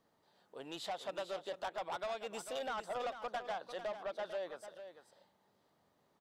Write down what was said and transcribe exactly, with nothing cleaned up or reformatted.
ওই নিশা সওদাগরকে টাকা ভাগাভাগি দিছিলেন না আঠারো লক্ষ টাকা, সেটা প্রকাশ হয়ে গেছে।